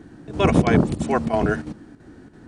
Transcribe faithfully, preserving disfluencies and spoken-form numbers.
About a five, four pounder.